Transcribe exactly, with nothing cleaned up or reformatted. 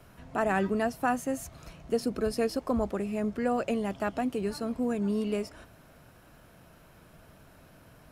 para algunas fases de su proceso, como por ejemplo en la etapa en que ellos son juveniles